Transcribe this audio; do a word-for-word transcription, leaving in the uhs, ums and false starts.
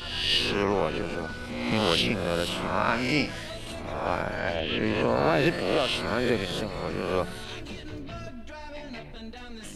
失落就是我性格的差异。哎，就是说还是比较喜欢这个生活，就是说。